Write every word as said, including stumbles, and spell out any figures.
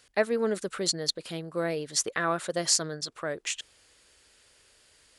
Every one of the prisoners became grave as the hour for their summons approached.